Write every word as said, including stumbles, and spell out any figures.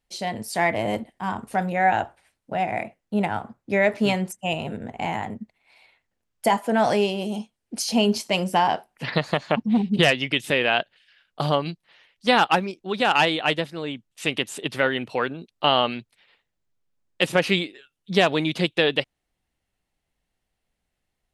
started um, from Europe, where, you know, Europeans came and definitely changed things up. Yeah, you could say that. Um, yeah, I mean, well, yeah, I, I definitely think it's it's very important. Um, especially, yeah, when you take the the